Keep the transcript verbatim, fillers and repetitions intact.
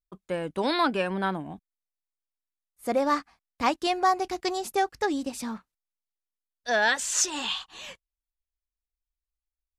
ってどんなゲームなの？それは体験版で確認しておくといいでしょう。よし。